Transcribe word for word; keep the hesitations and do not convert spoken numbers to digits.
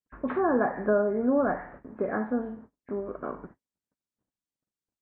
okay lah like the you know like they ask us do um